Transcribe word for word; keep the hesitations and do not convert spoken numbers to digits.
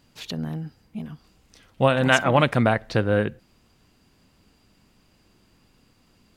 and then, you know. Well, and I, I want to come back to the